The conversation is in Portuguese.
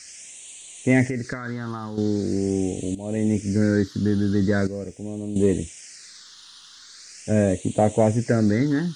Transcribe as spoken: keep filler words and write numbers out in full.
Quem é aquele carinha lá, o, o moreninho que ganhou esse B B B de agora, como é o nome dele? É, que tá quase também, né?